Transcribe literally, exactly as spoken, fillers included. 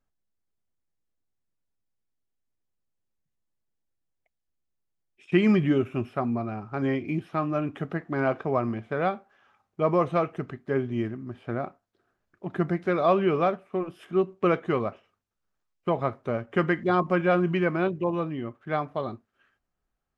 Şeyi mi diyorsun sen bana? Hani insanların köpek merakı var mesela. Laboratuvar köpekleri diyelim mesela. O köpekleri alıyorlar, sonra sıkılıp bırakıyorlar sokakta. Köpek ne yapacağını bilemeden dolanıyor filan falan.